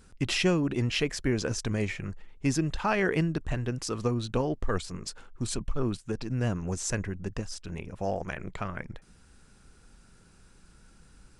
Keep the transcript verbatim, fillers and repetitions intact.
It showed, in Shakespeare's estimation, his entire independence of those dull persons who supposed that in them was centered the destiny of all mankind.